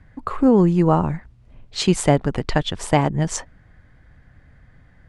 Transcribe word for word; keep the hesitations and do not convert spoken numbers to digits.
"How cruel you are," she said with a touch of sadness.